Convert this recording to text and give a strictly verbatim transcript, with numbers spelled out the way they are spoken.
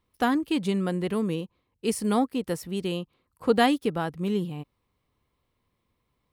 تان کے جن مندروں میں اس نوع کی تصویریں کھدائی کے بعد ملی ہیں ۔